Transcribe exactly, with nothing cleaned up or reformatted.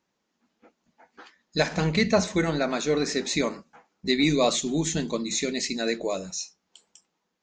Las tanquetas fueron la mayor decepción, debido a su uso en condiciones inadecuadas.